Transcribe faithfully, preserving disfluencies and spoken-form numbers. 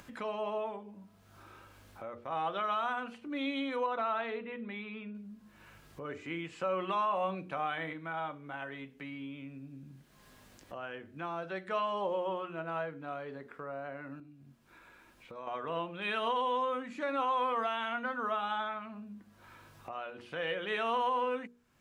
call. Her father asked me what I did mean, for she's so long time a married been. I've neither gold and I've neither crown, so I roam the ocean all round and round. I'll sail the ocean